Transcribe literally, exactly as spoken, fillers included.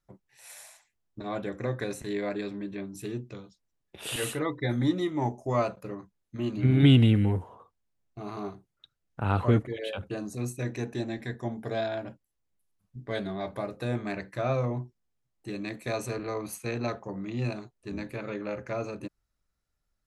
No, yo creo que sí, varios milloncitos. Yo creo que mínimo cuatro, mínimo. Mínimo. Ajá. Ah, Porque juepucha. piensa usted que tiene que comprar, bueno, aparte de mercado, tiene que hacerlo usted la comida, tiene que arreglar casa,